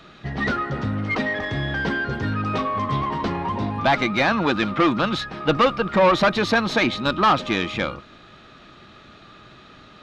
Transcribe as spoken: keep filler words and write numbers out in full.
Back again with improvements, the boat that caused such a sensation at last year's show.